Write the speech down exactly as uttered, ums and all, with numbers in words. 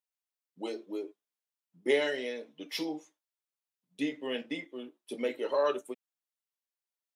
with with burying the truth deeper and deeper to make it harder for